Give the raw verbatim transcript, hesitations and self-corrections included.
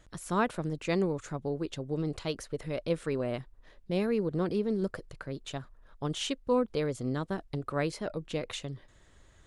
Aside from the general trouble which a woman takes with her everywhere, Mary would not even look at the creature. On shipboard there is another and greater objection.